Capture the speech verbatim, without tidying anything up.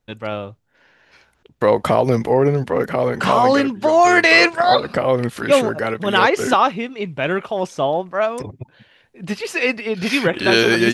Good, bro. Bro, Colin Borden, bro, Colin, Colin gotta Colin be up there, bro. Borden, bro. Colin, Colin for Yo, sure gotta when be up I there. saw him in Better Call Saul, bro, did you say did you recognize him Yeah, when you yeah,